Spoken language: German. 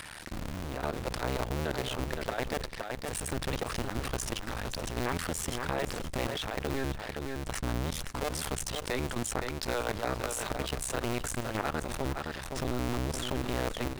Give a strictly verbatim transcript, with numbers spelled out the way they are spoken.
ja, über drei Jahrhunderte schon begleitet. Das ist natürlich auch die Langfristigkeit. Also die Langfristigkeit der Entscheidungen, dass man nicht kurzfristig denkt und sagt, äh, ja, was habe ich jetzt da die nächsten Jahre davon, sondern man muss schon eher denken,